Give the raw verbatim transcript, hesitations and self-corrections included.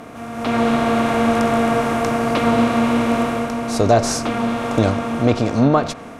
So that's, you know, making it much